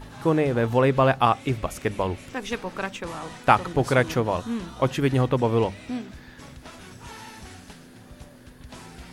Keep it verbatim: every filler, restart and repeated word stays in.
výkony ve volejbale a i v basketbalu. Takže pokračoval. Tak, pokračoval. Hmm. Očividně ho to bavilo. Hmm.